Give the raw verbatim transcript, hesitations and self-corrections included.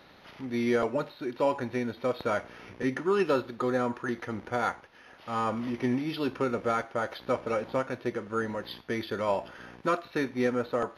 the uh, once it's all contained in the stuff sack, it really does go down pretty compact. Um, you can easily put it in a backpack, stuff it out. It's not going to take up very much space at all. Not to say that the M S R